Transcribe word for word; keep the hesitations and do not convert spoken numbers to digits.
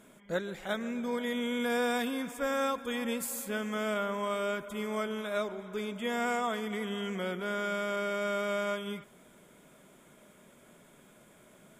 الحمد لله فاطر السماوات والأرض جاعل الملائكة